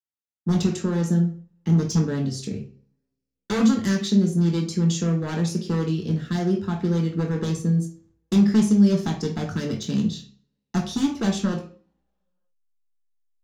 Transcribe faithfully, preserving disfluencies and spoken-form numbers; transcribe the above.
winter tourism, and the timber industry. Urgent action is needed to ensure water security in highly populated river basins increasingly affected by climate change. A key threshold